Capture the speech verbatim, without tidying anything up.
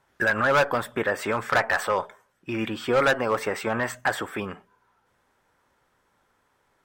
La nueva conspiración fracasó y dirigió las negociaciones a su fin.